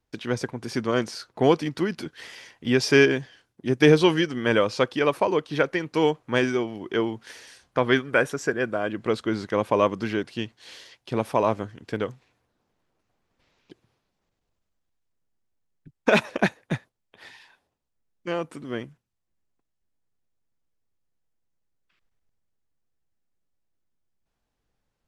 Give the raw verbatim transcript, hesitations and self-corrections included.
se tivesse acontecido antes, com outro intuito, ia ser, ia ter resolvido melhor. Só que ela falou que já tentou, mas eu, eu talvez não desse essa seriedade para as coisas que ela falava do jeito que, que ela falava, entendeu? Não, tudo bem.